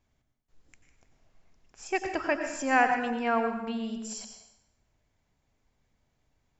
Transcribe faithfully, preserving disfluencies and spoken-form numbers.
те кто хотят меня убить